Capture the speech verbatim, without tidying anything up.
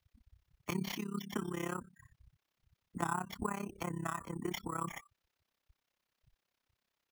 and choose to live God's way and not in this world's